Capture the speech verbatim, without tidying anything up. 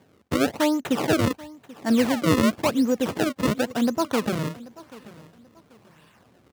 Hold to settle, and was a bit important with the staples and the buckle.